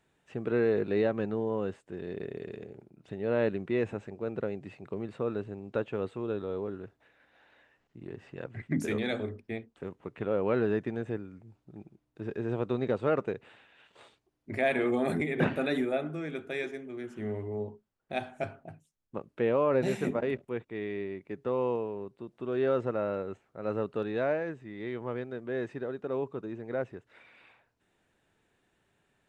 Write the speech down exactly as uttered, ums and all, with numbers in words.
Siempre leía a menudo, este, señora de limpieza, se encuentra veinticinco mil soles en un tacho de basura y lo devuelve. Y yo decía, pero, Señora, ¿por qué? pero ¿por qué lo devuelves? Ahí tienes el... ese- Esa fue tu única suerte. Claro, como que te están ayudando y lo estáis haciendo pésimo, como... No, peor en este país, pues que, que todo tú, tú lo llevas a las, a las autoridades y ellos más bien en vez de decir ahorita lo busco, te dicen gracias.